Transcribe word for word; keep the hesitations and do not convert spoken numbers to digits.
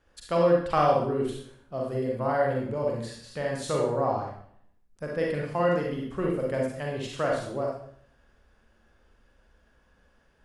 Discolored tiled roofs of the environing buildings stand so awry that they can hardly be proof against any stress of weather.